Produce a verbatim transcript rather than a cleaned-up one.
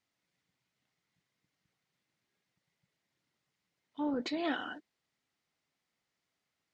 哦，这样啊。